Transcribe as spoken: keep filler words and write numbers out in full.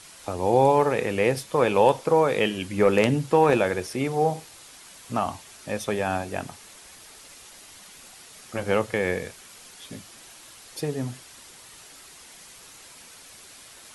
Abusador, el esto, el otro, el violento, el agresivo. No, eso ya, ya no. Prefiero que... Sí, sí, dime.